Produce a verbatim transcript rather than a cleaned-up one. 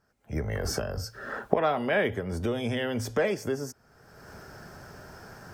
Yumio says. What are Americans doing here in space? This is